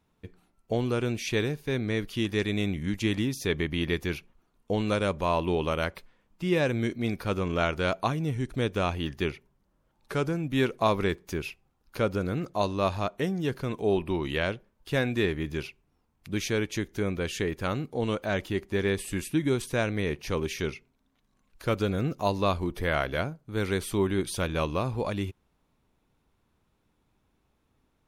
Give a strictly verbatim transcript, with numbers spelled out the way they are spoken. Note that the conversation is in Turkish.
onların şeref ve mevkilerinin yüceliği sebebiyledir. Onlara bağlı olarak diğer mümin kadınlar da aynı hükme dahildir. Kadın bir avrettir. Kadının Allah'a en yakın olduğu yer kendi evidir. Dışarı çıktığında şeytan onu erkeklere süslü göstermeye çalışır. Kadının Allahu Teala ve Resulü sallallahu aleyhi